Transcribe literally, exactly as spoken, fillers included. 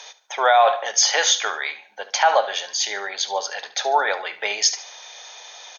Throughout its history, the television series was editorially based